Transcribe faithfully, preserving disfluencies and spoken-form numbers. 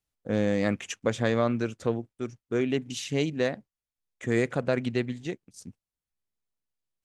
Ee, yani küçükbaş hayvandır, tavuktur. Böyle bir şeyle köye kadar gidebilecek misin?